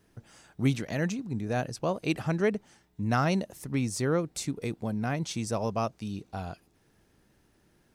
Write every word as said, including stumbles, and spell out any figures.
Read Your Energy. We can do that as well. eight hundred, nine three zero, two eight one nine. She's all about the uh,